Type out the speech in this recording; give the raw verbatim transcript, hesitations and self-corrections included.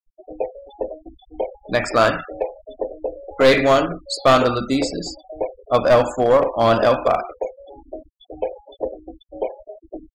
Next line. Grade one, spondylolisthesis of L four on L five.